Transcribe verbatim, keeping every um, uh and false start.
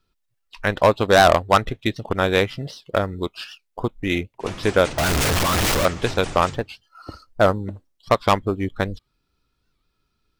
And also there are one-tick desynchronizations, um, which could be considered an advantage or a disadvantage. Um, for example, you can